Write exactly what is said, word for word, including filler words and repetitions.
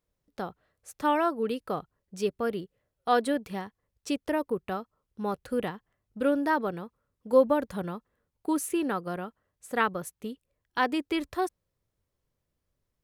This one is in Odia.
ତ ସ୍ଥଳଗୁଡ଼ିକ ଯେପରି ଅଯୋଧ୍ୟା, ଚିତ୍ରକୂଟ, ମଥୁରା, ବୃନ୍ଦାବନ, ଗୋବର୍ଦ୍ଧନ, କୁଶୀନଗର, ଶ୍ରାବସ୍ତୀ ଆଦି ତୀର୍ଥ